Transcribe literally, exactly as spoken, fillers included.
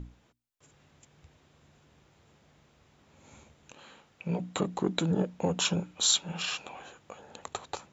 ну какой то не очень смешной анекдот